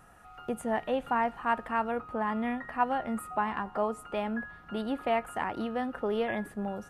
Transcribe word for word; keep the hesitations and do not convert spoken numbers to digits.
It's an A five hardcover planner. Cover and spine are gold stamped. The effects are even, clear, and smooth.